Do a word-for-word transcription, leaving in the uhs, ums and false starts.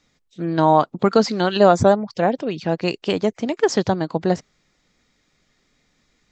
No, porque si no le vas a demostrar a tu hija que, que ella tiene que ser también complaciente.